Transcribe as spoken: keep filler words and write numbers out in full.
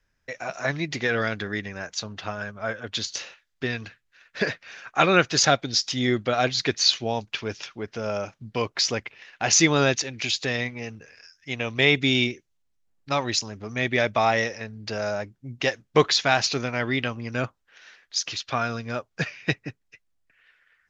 I, I need to get around to reading that sometime. I, I've just been I don't know if this happens to you, but I just get swamped with with uh books. Like I see one that's interesting and you know, maybe not recently, but maybe I buy it and uh get books faster than I read them, you know? Just keeps piling up.